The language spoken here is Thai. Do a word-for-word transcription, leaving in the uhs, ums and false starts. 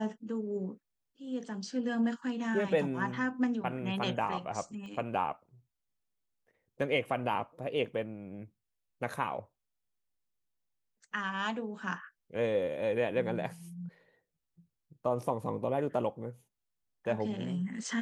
ดูพี่จำชื่อเรื่องไม่ค่อยได้ที่เป็นแต่ว่าถ้ามันอยู่ฟันใน ฟันดาบ Netflix อะครับนี่ฟันดาบนางเอกฟันดาบพระเอกเป็นนักข่าวอ่าดูค่ะเออเออเนี่ยอืเรื่องนั้นแหละ มตอนสองสองตอนแรกดูตลกนะแต่โอเคผมใช่